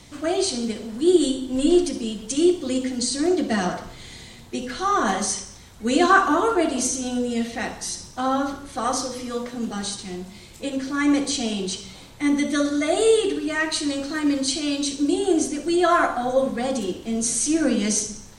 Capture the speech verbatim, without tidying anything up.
Equation that we need to be deeply concerned about, because we are already seeing the effects of fossil fuel combustion in climate change. And the delayed reaction in climate change means that we are already in serious